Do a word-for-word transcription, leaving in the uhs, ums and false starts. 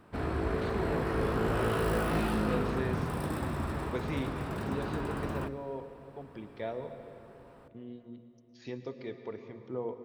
Entonces, pues sí, sí, yo siento que es algo complicado. Mm, siento que, por ejemplo,